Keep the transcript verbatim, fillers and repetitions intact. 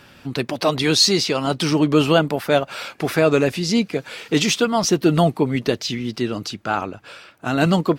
Et pourtant, Dieu sait si on en a toujours eu besoin pour faire, pour faire de la physique. Et justement, cette non-commutativité dont il parle, hein, la non